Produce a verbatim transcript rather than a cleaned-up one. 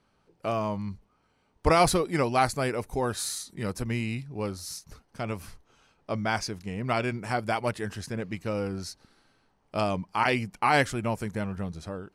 Um, but I also, you know, last night, of course, you know, to me was kind of a massive game. Now, I didn't have that much interest in it because um, I I actually don't think Daniel Jones is hurt.